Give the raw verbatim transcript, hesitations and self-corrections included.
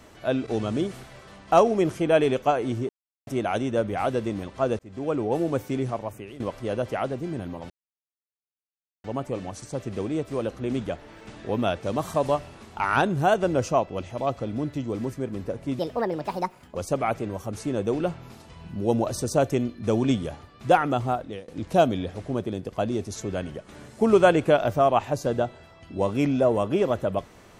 الأممي أو من خلال لقائه العديد بعدد من قادة الدول وممثليها الرفيعين وقيادات عدد من المنظمات والمؤسسات الدولية والإقليمية، وما تمخض عن هذا النشاط والحراك المنتج والمثمر من تأكيد الأمم المتحدة وسبعة وخمسين دولة ومؤسسات دولية دعمها الكامل لحكومة الانتقالية السودانية. كل ذلك أثار حسد وغل وغيرة بقى